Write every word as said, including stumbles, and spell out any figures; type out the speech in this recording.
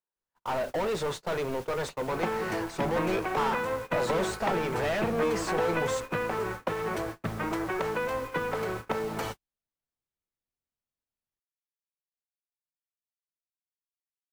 Ale oni zostali vnútorne slobody, slobodní a zostali verní svojmu